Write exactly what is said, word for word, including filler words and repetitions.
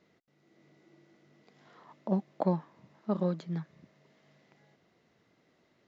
okko родина